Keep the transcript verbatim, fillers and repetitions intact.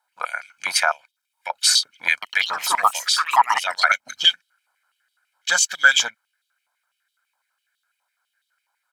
uh, retail box, you know, big or small box. Is that right? Just to mention